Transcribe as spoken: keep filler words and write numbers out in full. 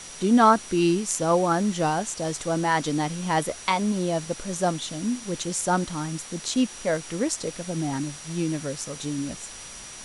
Do not be so unjust as to imagine that he has any of the presumption which is sometimes the chief characteristic of a man of universal genius.